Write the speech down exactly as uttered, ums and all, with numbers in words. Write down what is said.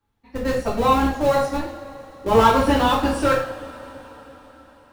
Activists of law enforcement. While I was in office,